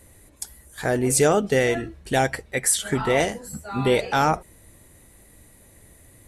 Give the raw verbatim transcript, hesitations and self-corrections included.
Réalisation des plaques extrudées de à